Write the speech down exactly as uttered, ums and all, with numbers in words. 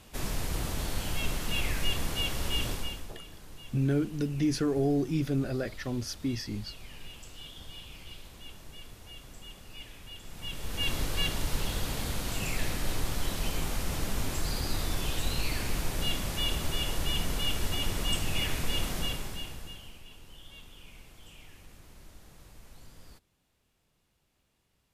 Note that these are all even electron species.